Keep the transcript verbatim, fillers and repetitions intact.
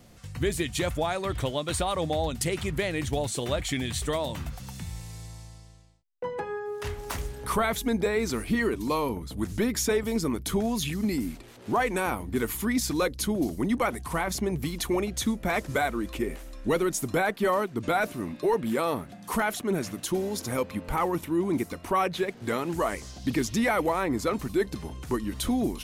Visit Jeff Weiler Columbus Auto Mall and take advantage while selection is strong. Craftsman Days are here at Lowe's with big savings on the tools you need. Right now, get a free select tool when you buy the Craftsman V twenty two-pack battery kit. Whether it's the backyard, the bathroom, or beyond, Craftsman has the tools to help you power through and get the project done right. Because DIYing is unpredictable, but your tools